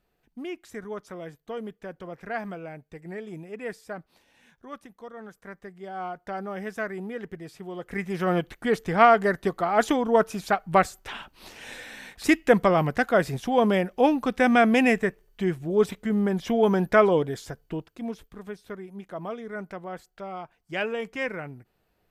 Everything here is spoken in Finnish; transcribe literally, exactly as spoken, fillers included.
Miksi ruotsalaiset toimittajat ovat rähmällään Tegnellin edessä? Ruotsin koronastrategiaa tai noin Hesarin mielipidesivuilla kritisoinut Kyösti Hagert, joka asuu Ruotsissa, vastaa. Sitten palaamme takaisin Suomeen. Onko tämä menetetty vuosikymmen Suomen taloudessa? Tutkimusprofessori Mika Maliranta vastaa jälleen kerran.